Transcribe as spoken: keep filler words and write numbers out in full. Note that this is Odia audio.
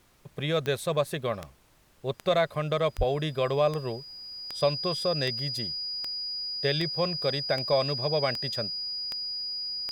ପ୍ରିୟ ଦେଶବାସୀଗଣ, ଉତ୍ତରାଖଣ୍ଡର ପୌଡ଼ି ଗଡ଼ୱାଲରୁ ସନ୍ତୋଷ ନେଗୀଜୀ ଟେଲିଫୋନ୍ କରି ତାଙ୍କ ଅନୁଭବ ବାଣ୍ଟିଛନ୍ତି ।